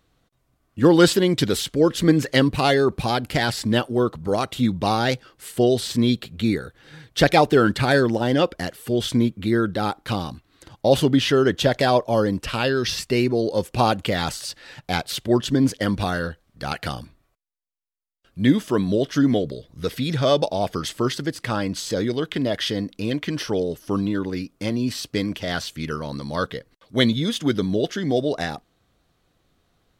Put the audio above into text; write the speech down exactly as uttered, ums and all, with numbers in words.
You're listening to the Sportsman's Empire Podcast Network, brought to you by Full Sneak Gear. Check out their entire lineup at full sneak gear dot com. Also be sure to check out our entire stable of podcasts at sportsmans empire dot com. New from Moultrie Mobile, the Feed Hub offers first-of-its-kind cellular connection and control for nearly any spin cast feeder on the market. When used with the Moultrie Mobile app,